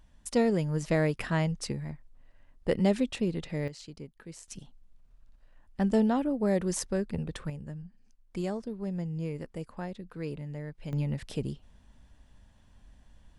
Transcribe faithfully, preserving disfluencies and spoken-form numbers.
Sterling was very kind to her, but never treated her as she did Christie. And though not a word was spoken between them, the elder women knew that they quite agreed in their opinion of Kitty.